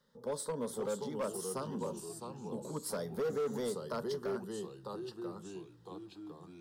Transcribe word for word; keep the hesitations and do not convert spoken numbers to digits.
Poslovno surađivati sa mnom, ukucaj w w w tačka